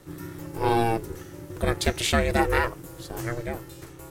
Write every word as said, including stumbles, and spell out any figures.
Uh, I'm going to attempt to show you that now. So here we go.